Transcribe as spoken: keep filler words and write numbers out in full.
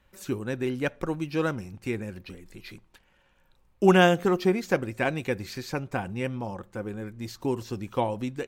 degli approvvigionamenti energetici. Una crocerista britannica di sessanta anni è morta venerdì scorso di Covid